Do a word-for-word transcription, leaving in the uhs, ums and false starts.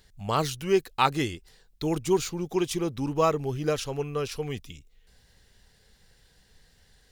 মাস দুয়েক আগে তোড়জোড় শুরু করেছিল দুর্বার মহিলা সমন্বয় সমিতি